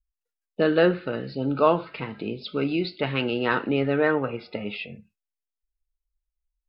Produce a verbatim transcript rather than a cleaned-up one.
The loafers and golf caddies were used to hanging out near the railway station.